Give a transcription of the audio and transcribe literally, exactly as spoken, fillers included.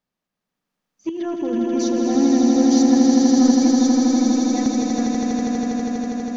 زیرا بریده شدن انگشتم